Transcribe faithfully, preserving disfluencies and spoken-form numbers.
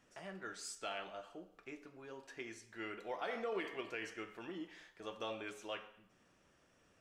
Anders style. I hope it will taste good, or I know it will taste good for me, because I've done this like